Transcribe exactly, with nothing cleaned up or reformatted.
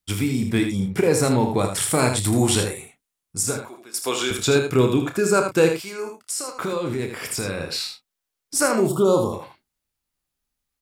Drzwi, by impreza mogła trwać dłużej. Zakupy spożywcze, produkty z apteki lub cokolwiek chcesz. Zamów Glovo.